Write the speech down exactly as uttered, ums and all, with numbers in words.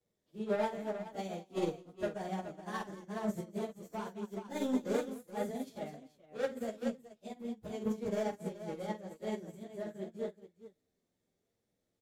E olha que eu tenho aqui, não estou ganhando nada de não, se dentro, família, nenhum deles, mas eu enxergo. Eles aqui entram em empregos diretos, indiretos, às vezes, eu acredito.